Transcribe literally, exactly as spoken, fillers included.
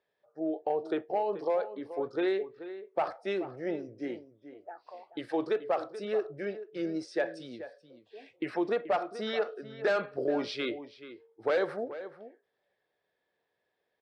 Pour entreprendre, il faudrait partir d'une idée. Il faudrait partir d'une initiative. Il faudrait partir d'un projet. Voyez-vous?